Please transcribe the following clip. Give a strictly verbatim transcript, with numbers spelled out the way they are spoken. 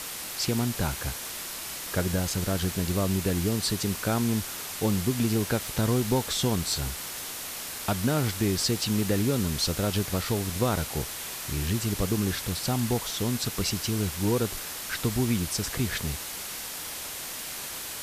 Сьямантака. Когда Савраджит надевал медальон с этим камнем, он выглядел как второй бог солнца. Однажды с этим медальоном Сатраджит вошел в Двараку, и жители подумали, что сам бог солнца посетил их город, чтобы увидеться с Кришной.